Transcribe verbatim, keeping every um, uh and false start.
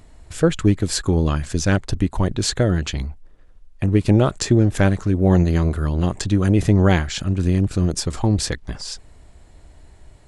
The first week of school life is apt to be quite discouraging, and we cannot too emphatically warn the young girl not to do anything rash under the influence of homesickness.